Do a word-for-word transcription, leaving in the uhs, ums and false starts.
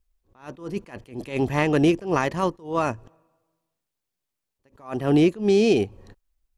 ปลาตัวที่กัดเก่งๆแพงกว่านี้ตั้งหลายเท่าตัวแต่ก่อนแถวนี้ก็มี